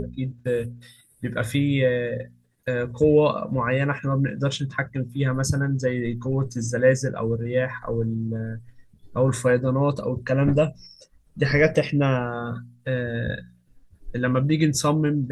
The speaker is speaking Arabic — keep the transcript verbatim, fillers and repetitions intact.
اكيد بيبقى فيه آه، آه، قوة معينة احنا ما بنقدرش نتحكم فيها، مثلا زي قوة الزلازل او الرياح او ال- او الفيضانات او الكلام ده. دي حاجات احنا آه، لما بنيجي نصمم